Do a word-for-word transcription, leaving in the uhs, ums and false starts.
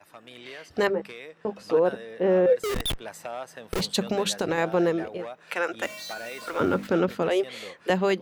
Nem, sokszor és csak mostanában nem kelente vannak fenn a falaim, de hogy